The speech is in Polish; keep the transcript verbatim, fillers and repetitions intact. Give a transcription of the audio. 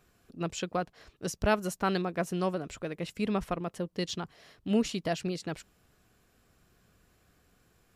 na przykład sprawdza stany magazynowe, na przykład jakaś firma farmaceutyczna musi też mieć na przykład